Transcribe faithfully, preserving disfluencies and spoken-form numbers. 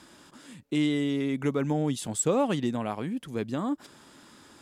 Et globalement, il s'en sort, il est dans la rue, tout va bien.